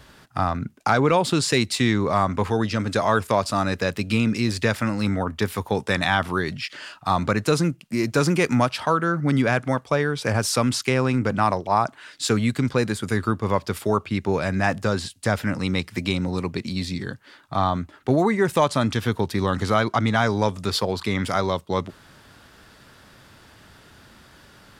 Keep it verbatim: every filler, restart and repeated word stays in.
Um, I would also say, too, um, before we jump into our thoughts on it, that the game is definitely more difficult than average, um, but it doesn't it doesn't get much harder when you add more players. It has some scaling, but not a lot. So you can play this with a group of up to four people, and that does definitely make the game a little bit easier. Um, but what were your thoughts on difficulty, Lauren? Because I, I mean, I love the Souls games. I love Bloodborne.